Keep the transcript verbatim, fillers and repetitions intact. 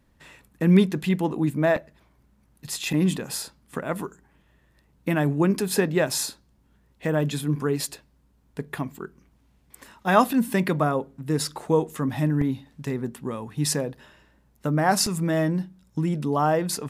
and meet the people that we've met, it's changed us forever. And I wouldn't have said yes had I just embraced the comfort. I often think about this quote from Henry David Thoreau. He said, "The mass of men lead lives of